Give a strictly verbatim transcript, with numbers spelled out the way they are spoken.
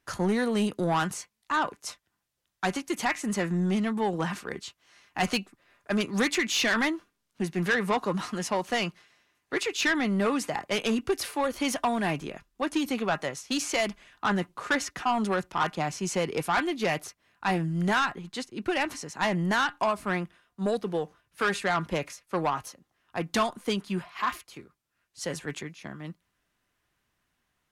clearly wants out. I think the Texans have minimal leverage. I think, I mean, Richard Sherman, who's been very vocal about this whole thing, Richard Sherman knows that, and he puts forth his own idea. What do you think about this? He said on the Chris Collinsworth podcast, he said, if I'm the Jets, I am not, he just, he put emphasis, I am not offering multiple first-round picks for Watson. I don't think you have to, says Richard Sherman.